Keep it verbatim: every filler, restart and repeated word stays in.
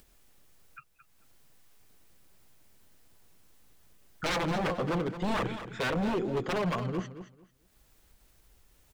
طبعا هم افضل بكتير، فاهمني؟ وطبعا ما عملوش